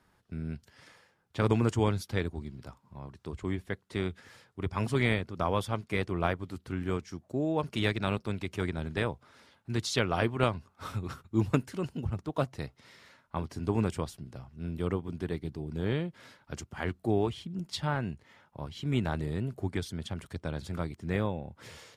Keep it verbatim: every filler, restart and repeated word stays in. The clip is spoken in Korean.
음, 제가 너무나 좋아하는 스타일의 곡입니다. 어, 우리 또 조이 팩트 우리 방송에 또 나와서 함께 또 라이브도 들려주고 함께 이야기 나눴던 게 기억이 나는데요. 근데 진짜 라이브랑 음원 틀어놓은 거랑 똑같아. 아무튼 너무나 좋았습니다. 음, 여러분들에게도 오늘 아주 밝고 힘찬 어, 힘이 나는 곡이었으면 참 좋겠다는 생각이 드네요.